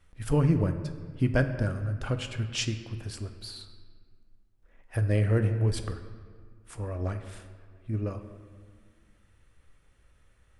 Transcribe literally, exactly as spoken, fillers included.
Before he went, he bent down and touched her cheek with his lips, and they heard him whisper, "For a life you love."